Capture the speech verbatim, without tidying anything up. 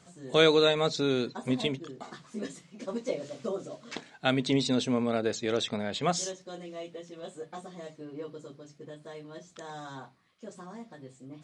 おはようございます。みちみすみません、かぶっちゃいました。どうぞ。あ、みちみちの下村です。よろしくお願いします。よろしくお願いいたします。朝早くようこそお越しくださいました。今日爽やかですね。